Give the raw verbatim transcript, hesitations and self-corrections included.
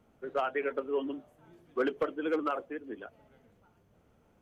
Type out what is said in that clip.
ആദ്യഘട്ടത്തിലൊന്നും വെളിപ്പെടുത്തലുകൾ നടത്തിയിരുന്നില്ല.